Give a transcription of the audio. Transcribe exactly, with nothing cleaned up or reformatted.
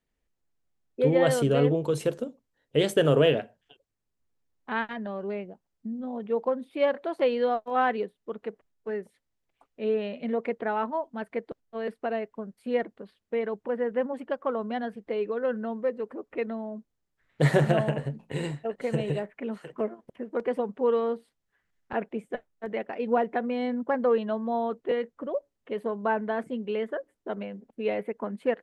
¿Y ¿Tú ella de has ido a dónde es? algún concierto? Ella es de Noruega. Ah, Noruega. No, yo conciertos he ido a varios, porque pues eh, en lo que trabajo, más que todo es para de conciertos, pero pues es de música colombiana. Si te digo los nombres, yo creo que no, no, creo que me digas que los conoces, porque son puros artistas de acá. Igual también cuando vino Motley Crue, que son bandas inglesas, también fui a ese concierto.